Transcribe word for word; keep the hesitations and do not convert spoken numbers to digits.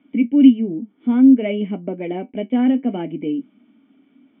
ತ್ರಿಪುರಿಯು ಹಾಂಗ್ರೈ ಹಬ್ಬಗಳ ಪ್ರಚಾರಕವಾಗಿದೆ.